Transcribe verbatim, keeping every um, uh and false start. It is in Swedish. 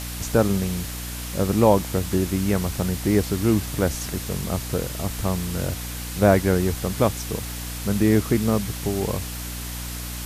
ställning överlag för att bli V M, att han inte är så ruthless liksom, att, att han eh, vägrar ge upp en plats då. Men det är skillnad på